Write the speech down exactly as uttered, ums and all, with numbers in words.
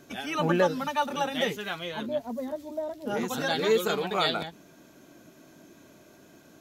கீழ மட்டும் மண்ண கால்றல ரெண்டு அப்ப இறக்கு உள்ள இறக்கு ரொம்ப